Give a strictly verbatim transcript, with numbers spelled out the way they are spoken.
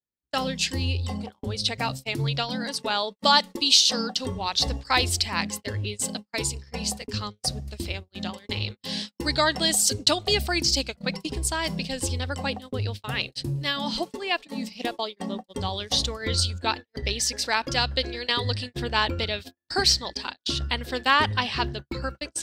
Dollar Tree. You can always check out Family Dollar as well, but be sure to watch the price tags. There is a price increase that comes with the Family Dollar name. Regardless, don't be afraid to take a quick peek inside because you never quite know what you'll find. Now, hopefully after you've hit up all your local dollar stores, you've gotten your basics wrapped up and you're now looking for that bit of personal touch. And for that, I have the perfect